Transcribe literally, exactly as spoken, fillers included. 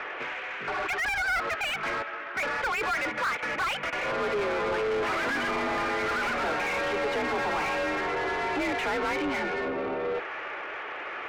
So Reborn is caught, right? Would you like to talk? Okay, he's a gentle boy. Here, try riding him.